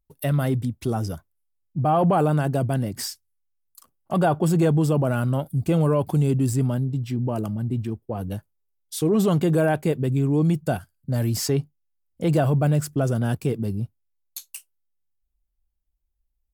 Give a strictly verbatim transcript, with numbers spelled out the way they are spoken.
M I B Plaza. Baa ụgbọala na-aga Banex. Ọ ga-akwụsị gị ebe ụzọ gbara anọ nke nwere ọkụ na-eduzi ma ndị ji ụgbọala ma ndị ji ụkwụ aga. Soro ụzọ nke gara aka ekpe gị ruo mita narị ise. Ị ga-ahụ Banex Plaza n'aka ekpe gị.